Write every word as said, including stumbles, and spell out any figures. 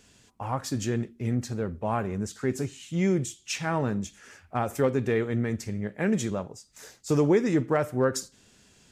oxygen into their body. And this creates a huge challenge uh, throughout the day in maintaining your energy levels. So the way that your breath works,